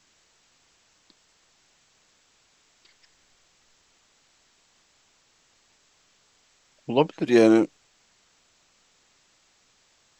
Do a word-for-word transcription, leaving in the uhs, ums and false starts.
Olabilir yani.